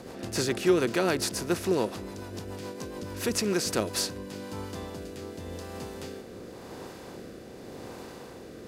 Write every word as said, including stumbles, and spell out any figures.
to secure the guides to the floor. Fitting the stops.